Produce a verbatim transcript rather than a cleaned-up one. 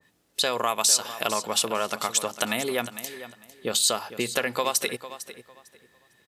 seuraavassa elokuvassa vuodelta kaksituhattaneljä, jossa Peterin kovasti